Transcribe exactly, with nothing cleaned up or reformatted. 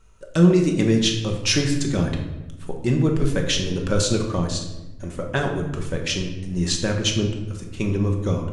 Only the image of truth to guide, for inward perfection in the person of Christ, and for outward perfection in the establishment of the kingdom of God.